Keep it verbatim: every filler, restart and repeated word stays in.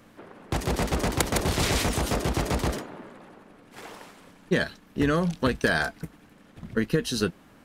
Yeah, you know, like that. Where he catches a